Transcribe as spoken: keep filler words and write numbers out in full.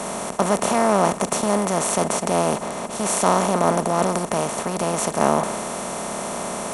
A vaquero at the tienda said today he saw him on the Guadalupe three days ago.